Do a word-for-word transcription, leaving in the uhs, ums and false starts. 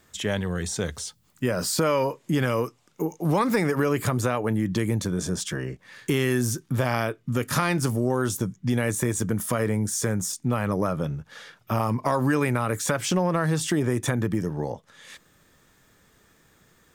January sixth. Yeah. So, you know, one thing that really comes out when you dig into this history is that the kinds of wars that the United States have been fighting since nine eleven um, are really not exceptional in our history. They tend to be the rule.